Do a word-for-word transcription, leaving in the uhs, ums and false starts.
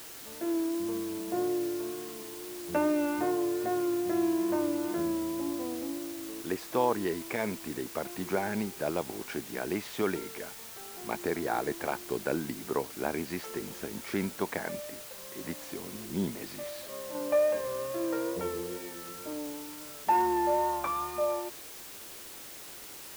Le storie e i canti dei partigiani dalla voce di Alessio Lega, materiale tratto dal libro La Resistenza in cento canti, edizioni Mimesis.